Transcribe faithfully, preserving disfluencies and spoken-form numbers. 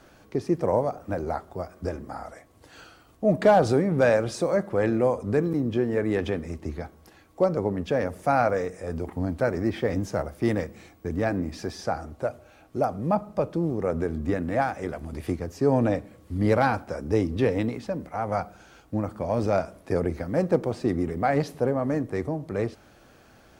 che si trova nell'acqua del mare. Un caso inverso è quello dell'ingegneria genetica. Quando cominciai a fare eh, documentari di scienza, alla fine degli anni sessanta, la mappatura del D N A e la modificazione mirata dei geni sembrava una cosa teoricamente possibile, ma estremamente complessa.